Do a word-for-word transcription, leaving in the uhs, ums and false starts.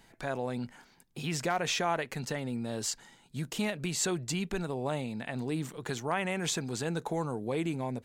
pedaling. He's got a shot at containing this. You can't be so deep into the lane and leave, because Ryan Anderson was in the corner waiting on the